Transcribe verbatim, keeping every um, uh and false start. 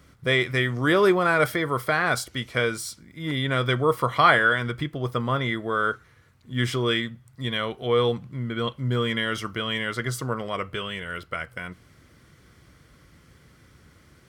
They they really went out of favor fast because, you know, they were for hire, and the people with the money were usually, you know, oil mil- millionaires or billionaires. I guess there weren't a lot of billionaires back then.